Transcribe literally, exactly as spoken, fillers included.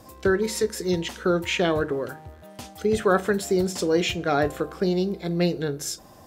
thirty-six inch curved shower door. Please reference the installation guide for cleaning and maintenance.